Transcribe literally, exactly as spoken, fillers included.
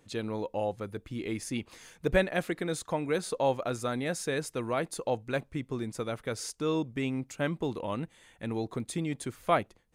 General of the P A C. The Pan-Africanist Congress of Azania says the rights of black people in South Africa are still being trampled on and will continue to fight